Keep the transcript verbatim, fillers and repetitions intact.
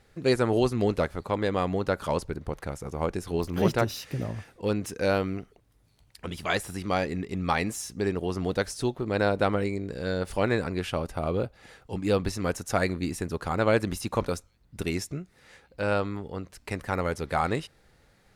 Jetzt am Rosenmontag. Wir kommen ja immer am Montag raus mit dem Podcast. Also heute ist Rosenmontag. Richtig, genau. Und, ähm, und ich weiß, dass ich mal in, in Mainz mir den Rosenmontagszug mit meiner damaligen äh, Freundin angeschaut habe, um ihr ein bisschen mal zu zeigen, wie ist denn so Karneval. Nämlich sie kommt aus Dresden ähm, und kennt Karneval so gar nicht.